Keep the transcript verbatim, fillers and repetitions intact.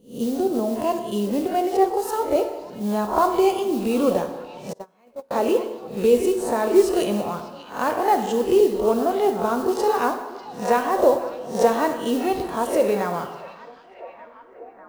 ᱤᱧ ᱫᱚ ᱱᱚᱝᱠᱟᱱ ᱤᱵᱷᱮᱱᱴ ᱢᱮᱱᱮᱡᱟᱨ ᱠᱚ ᱥᱟᱶᱛᱮ ᱧᱟᱯᱟᱢ ᱨᱮᱭᱟᱜ ᱤᱧ ᱵᱤᱨᱩᱫᱟ ᱡᱟᱦᱟᱸᱭ ᱫᱚ ᱠᱷᱟᱹᱞᱤ ᱵᱮᱥᱤᱠ ᱥᱟᱨভিᱥ ᱠᱚ ᱮᱢᱚᱜᱼᱟ ᱟᱨ ᱚᱱᱟ ᱡᱩᱴᱤᱞ ᱵᱚᱨᱱᱚᱱ ᱨᱮ ᱵᱟᱝ ᱠᱚ ᱪᱟᱞᱟᱜᱼᱟ ᱡᱟᱦᱟᱸ ᱫᱚ ᱡᱟᱦᱟᱱ ᱤᱵᱷᱮᱱᱴ ᱠᱷᱟᱥᱮ ᱵᱮᱱᱟᱣᱟ।